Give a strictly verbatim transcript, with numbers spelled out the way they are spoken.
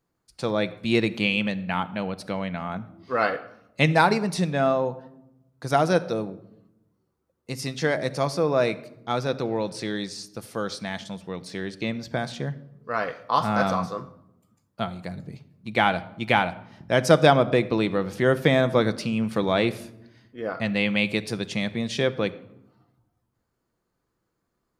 to like be at a game and not know what's going on. Right. And not even to know, because I was at the, it's inter- It's also like, I was at the World Series, the first Nationals World Series game this past year. Right. Awesome. That's um, awesome. Oh, you gotta be. You gotta. You gotta. That's something I'm a big believer of. If you're a fan of like a team for life, yeah, and they make it to the championship, like,